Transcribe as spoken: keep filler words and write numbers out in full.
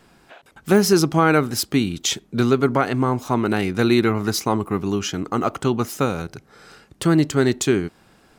This is a part of the speech delivered by Imam Khamenei, the leader of the Islamic Revolution, on October third, twenty twenty-two.